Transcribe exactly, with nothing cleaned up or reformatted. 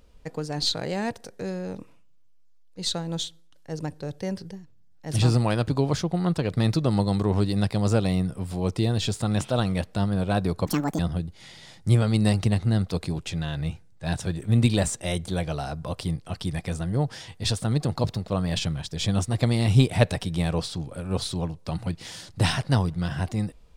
táplálkozással járt, és sajnos ez megtörtént, de ez És van. Ez a mai napig olvasó kommenteket? Mert én tudom magamról, hogy én nekem az elején volt ilyen, és aztán ezt elengedtem, én a rádió kapcsán volt ilyen, hogy nyilván mindenkinek nem tudok jót csinálni. Tehát, hogy mindig lesz egy legalább, aki, akinek ez nem jó, és aztán mit tudom, kaptunk valami es em est, és én azt nekem ilyen hetekig ilyen rosszul, rosszul aludtam, hogy de hát nehogy már, hát én